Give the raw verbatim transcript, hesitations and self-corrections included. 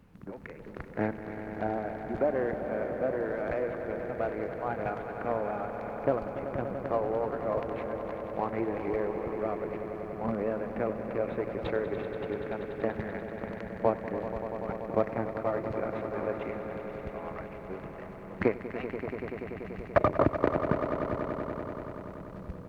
Okay. And uh, you better uh, better uh, ask uh, somebody at the White House to call out. Tell them that you come to Paul Walker's office, Juanita here with Robert, one or the other, and tell them to tell Secret Service that you're coming to dinner and what, uh, what, what kind of car you got, so they'll let you in. All right. Okay.